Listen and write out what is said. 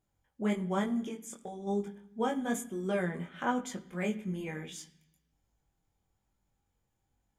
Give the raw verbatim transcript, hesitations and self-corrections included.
When one gets old, one must learn how to break mirrors.